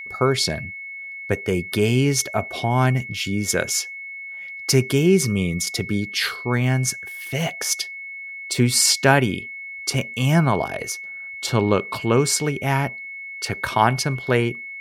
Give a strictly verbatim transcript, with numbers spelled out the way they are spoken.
person, but they gazed upon Jesus. To gaze means to be transfixed, to study, to analyze, to look closely at, to contemplate,